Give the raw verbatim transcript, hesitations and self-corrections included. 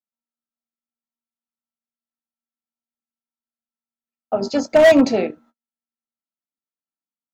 I was just going to.